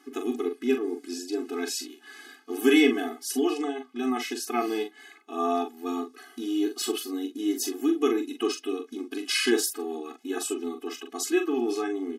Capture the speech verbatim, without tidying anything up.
Это выборы первого президента России. Время сложное для нашей страны. И, собственно, и эти выборы, и то, что им предшествовало, и особенно то, что последовало за ними,